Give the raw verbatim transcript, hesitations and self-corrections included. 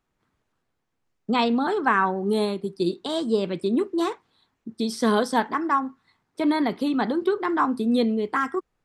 Ngày mới vào nghề thì chị e dè và chị nhút nhát, chị sợ sệt đám đông, cho nên là khi mà đứng trước đám đông chị nhìn người ta cứ